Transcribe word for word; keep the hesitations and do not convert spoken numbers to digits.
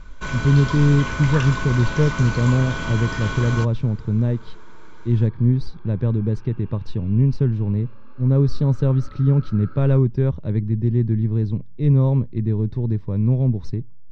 On peut noter plusieurs ruptures de stock, notamment avec la collaboration entre Nike et Jacquemus. La paire de baskets est partie en une seule journée. On a aussi un service client qui n'est pas à la hauteur, avec des délais de livraison énormes et des retours des fois non remboursés.